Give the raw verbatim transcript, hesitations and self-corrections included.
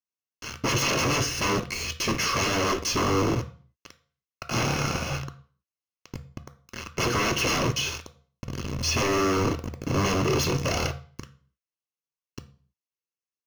I think to try to uh, reach out to members of that